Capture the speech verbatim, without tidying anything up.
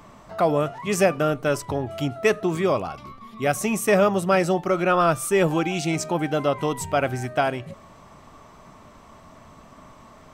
Cauã de Zé Dantas com Quinteto Violado. E assim encerramos mais um programa Acervo Origens, convidando a todos para visitarem